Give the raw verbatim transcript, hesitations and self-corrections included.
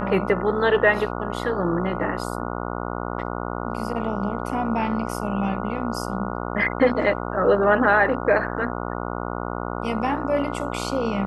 etti. Bunları bence konuşalım mı? Ne dersin? Güzel olur. Tam benlik sorular biliyor musun? O zaman harika. Ya ben böyle çok şeyim.